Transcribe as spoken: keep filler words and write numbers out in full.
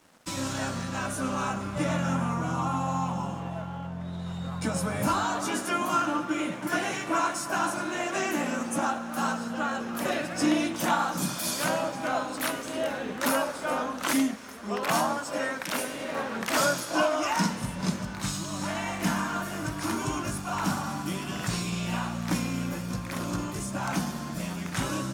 Cause we all just wanna be big rock stars and living in top notch fifteen cars. Girls, girls, girls, girls, girls, keep we'll always get pretty and we first oh yeah. We'll hang out in the coolest bar in the V I P with the movie star.